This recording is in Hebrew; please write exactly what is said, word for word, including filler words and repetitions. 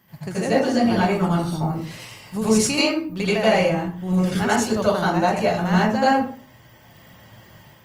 כזה וזה נראה לי נורא נכון. והוא הסכים בלי בעיה, הוא נכנס לתוך האמבטיה, עמד בה,